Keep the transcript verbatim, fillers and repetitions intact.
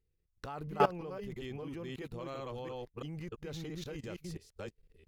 কার্বি আংলং থেকে দুজনকে ধরার ইঙ্গিতটা সেই দিকেই যাচ্ছে, তাই